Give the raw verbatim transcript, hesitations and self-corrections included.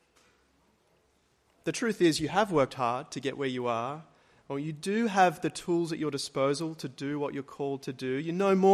The truth is you have worked hard to get where you are, or you do have the tools at your disposal to do what you're called to do. You know more